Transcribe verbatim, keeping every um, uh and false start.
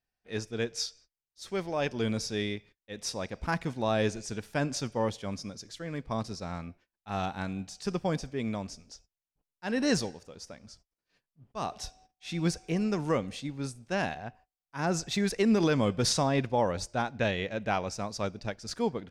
is that it's swivel-eyed lunacy, it's like a pack of lies, it's a defense of Boris Johnson that's extremely partisan, uh, and to the point of being nonsense. And it is all of those things. But she was in the room, she was there, as she was in the limo beside Boris that day at Dallas outside the Texas School Book